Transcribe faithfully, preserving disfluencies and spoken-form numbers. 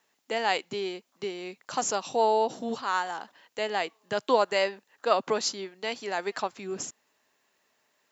then like they they cause a whole hoo-ha lah then like the two of them go approach him then he like very confused